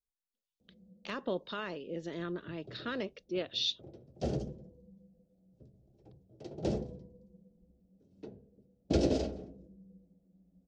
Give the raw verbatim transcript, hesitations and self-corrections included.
Apple pie is an iconic dish.